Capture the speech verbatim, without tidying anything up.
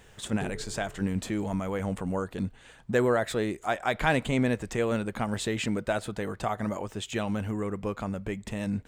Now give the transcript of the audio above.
Fanatics this afternoon too on my way home from work, and they were actually I, I kind of came in at the tail end of the conversation, but that's what they were talking about with this gentleman who wrote a book on the Big Ten